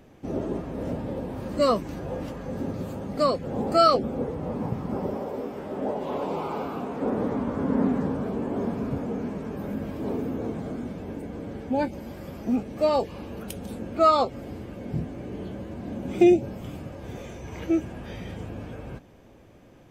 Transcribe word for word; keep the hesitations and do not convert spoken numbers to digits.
Go. Go. Go. More. Go. Go.